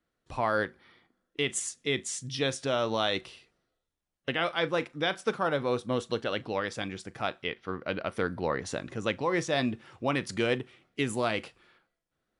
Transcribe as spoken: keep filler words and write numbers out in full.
part. It's it's just a like like I, I've like that's the card I've most, most looked at, like Glorious End, just to cut it for a, a third Glorious End, because like Glorious End, when it's good, is like